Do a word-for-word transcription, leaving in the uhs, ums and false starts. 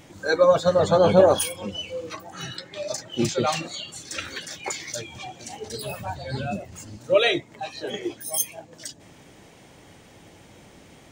এই বাবা শোনো শোনো শোনো রোলিং অ্যাকশন